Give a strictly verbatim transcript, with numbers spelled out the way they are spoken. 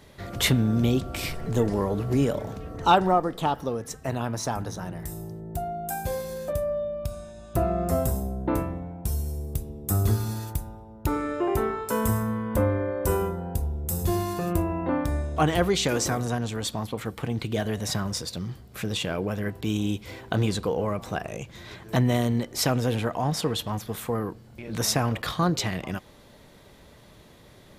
to make the world real. I'm Robert Kaplowitz, and I'm a sound designer. On every show, sound designers are responsible for putting together the sound system for the show, whether it be a musical or a play. And then sound designers are also responsible for the sound content in a